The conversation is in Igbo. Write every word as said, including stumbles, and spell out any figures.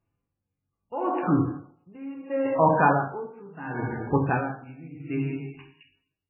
Otu n'ime ọkara otu narị pụtara iri ise.